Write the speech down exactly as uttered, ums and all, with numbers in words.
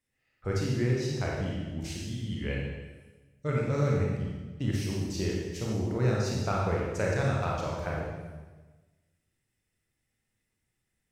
合计约新台币五十一亿元。二零二二年底，第十五届生物多样性大会在加拿大召开。